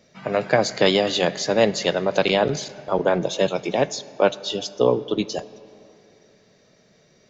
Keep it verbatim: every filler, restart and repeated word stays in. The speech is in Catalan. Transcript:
En el cas que hi haja excedència de materials, hauran de ser retirats per gestor autoritzat.